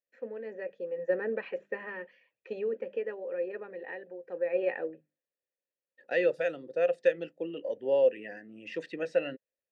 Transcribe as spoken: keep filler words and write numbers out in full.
في منى زكي من زمان باحسّها كيوتة كده وقريّبة من القلب وطبيعية أوي. أيوه فعلًا بتعرف تعمل كل الأدوار، يعني شُفتِ مثلًا